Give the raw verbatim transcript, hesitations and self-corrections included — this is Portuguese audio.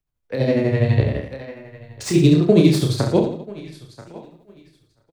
é, seguindo com isso, sacou?